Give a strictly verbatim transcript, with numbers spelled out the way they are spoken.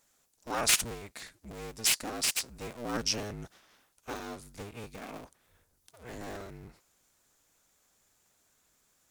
Last week, we discussed the origin of the ego, and